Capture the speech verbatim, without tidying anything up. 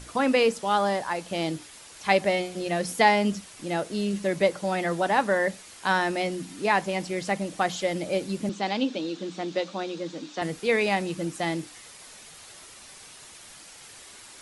Coinbase wallet. I can type in, you know, send, you know, E T H or Bitcoin or whatever. Um, and yeah, to answer your second question, it, you can send anything. You can send Bitcoin, you can send Ethereum, you can send